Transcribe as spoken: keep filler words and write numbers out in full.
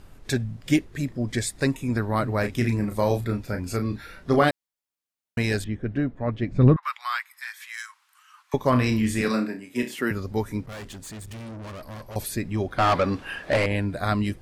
to get people just thinking the right way, getting involved in things. And the way it is you could do projects a little bit like if you book on Air New Zealand and you get through to the booking page and says, do you want to offset your carbon? And um, you